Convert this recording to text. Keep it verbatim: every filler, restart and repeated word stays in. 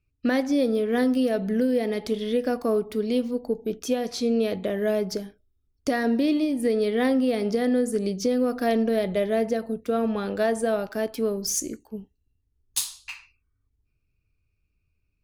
Maji yenye rangi ya bluu yanatiririka kwa utulivu kupitia chini ya daraja. Taa mbili zenye rangi ya njano zilijengwa kando ya daraja kutoa mwangaza wakati wa usiku.